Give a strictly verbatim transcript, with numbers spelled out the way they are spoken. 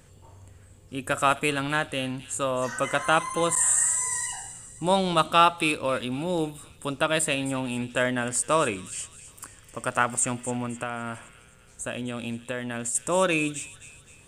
Ika-copy lang natin. So, pagkatapos mong makopy or i-move, punta kayo sa inyong internal storage. Pagkatapos yung pumunta sa inyong internal storage,